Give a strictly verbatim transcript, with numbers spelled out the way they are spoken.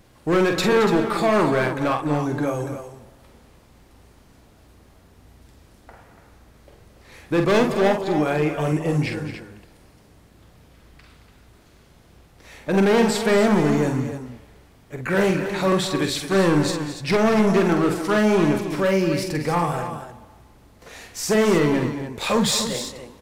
were in a terrible car wreck not long ago. They both walked away uninjured. And the man's family and a great host of his friends joined in a refrain of praise to God, saying and posting,